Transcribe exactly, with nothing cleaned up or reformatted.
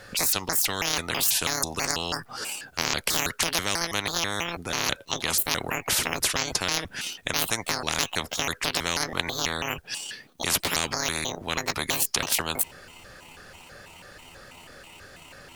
simple story, and there's still a little uh, character development here that I guess that works for its runtime. And I think the lack of character development here is probably one of the biggest detriments.